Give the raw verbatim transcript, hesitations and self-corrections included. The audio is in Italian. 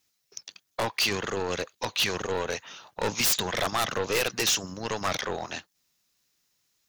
Oh che orrore, oh che orrore, ho visto un ramarro verde su un muro marrone.